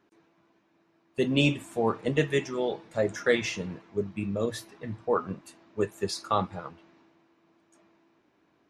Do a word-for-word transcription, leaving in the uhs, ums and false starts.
The need for individual titration would be most important with this compound.